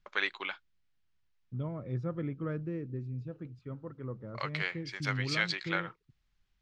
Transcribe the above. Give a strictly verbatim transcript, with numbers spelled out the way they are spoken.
la película. No, esa película es de, de ciencia ficción porque lo que hacen Ok, es que ciencia ficción, simulan sí, que claro.